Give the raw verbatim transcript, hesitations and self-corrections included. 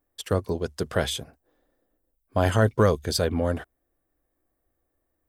struggle with depression. My heart broke as I mourned her.